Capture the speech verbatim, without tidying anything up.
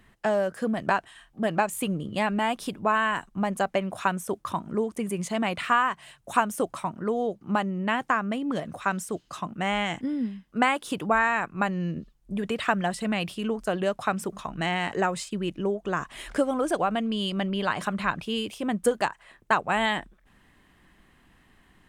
เออคือเหมือนแบบเหมือนแบบสิ่งนี้แม่คิดว่ามันจะเป็นความสุขของลูกจริงๆใช่ไหมถ้าความสุขของลูกมันหน้าตาไม่เหมือนความสุขของแม่แม่คิดว่ามันยุติธรรมแล้วใช่ไหมที่ลูกจะเลือกความสุขของแม่แล้วชีวิตลูกล่ะคือฟังรู้สึกว่ามันมีมันมีหลายคำถามที่ที่มันจึกอะแต่ว่า